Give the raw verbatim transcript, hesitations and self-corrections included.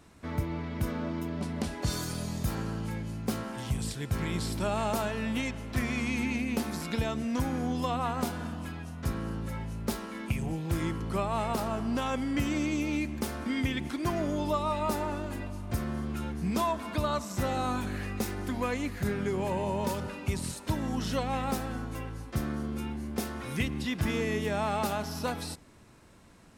Если пристально ты взглянула, и улыбка на миг мелькнула, но в глазах твоих лед и стужа, ведь тебе я совсем